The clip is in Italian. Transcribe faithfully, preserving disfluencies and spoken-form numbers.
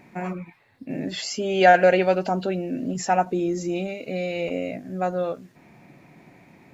Eh, sì, allora io vado tanto in, in sala pesi e vado